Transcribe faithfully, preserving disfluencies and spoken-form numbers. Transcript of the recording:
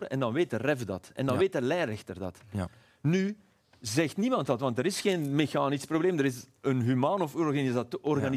En dan weet de ref dat. En dan ja. weet de lijnrechter dat. Ja. Nu zegt niemand dat, want er is geen mechanisch probleem. Er is een humaan of organisatorisch